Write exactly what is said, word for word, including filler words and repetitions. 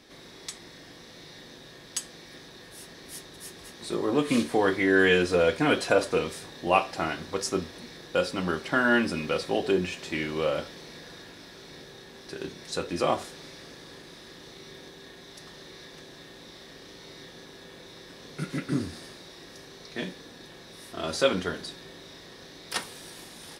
So what we're looking for here is a, kind of a test of lock time. What's the best number of turns and best voltage to, uh, to set these off. Okay, uh, seven turns.